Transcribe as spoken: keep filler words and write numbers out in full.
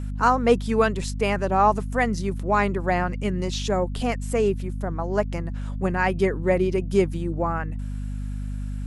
I'll make you understand that all the friends you've whined around in this show can't save you from a licking when I get ready to give you one.